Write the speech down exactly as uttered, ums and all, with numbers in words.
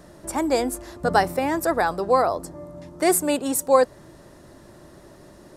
attendance, but by fans around the world. This made esports